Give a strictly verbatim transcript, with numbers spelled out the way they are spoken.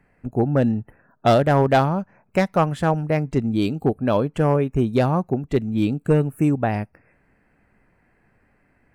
của mình. Ở đâu đó, các con sông đang trình diễn cuộc nổi trôi thì gió cũng trình diễn cơn phiêu bạt.